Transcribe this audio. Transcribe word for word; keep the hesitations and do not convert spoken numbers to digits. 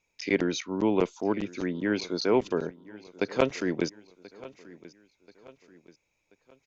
dictator's rule of forty-three years was over, the country was